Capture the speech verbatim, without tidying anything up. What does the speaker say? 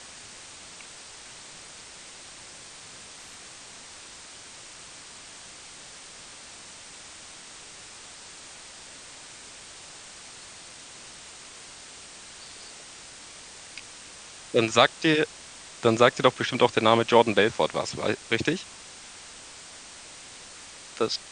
Dann sagt dir, dann sagt dir doch bestimmt auch der Name Jordan Belfort was, wei- richtig? Das